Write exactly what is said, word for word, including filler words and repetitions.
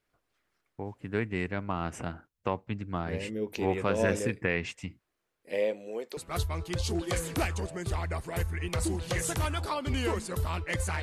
Pô, que doideira, massa. Top né, demais. meu Vou querido? fazer esse Olha, teste. é muito. Splash funky shoelace, like judgment yard of rifle in a suitcase. Second you call me names, you can't excite.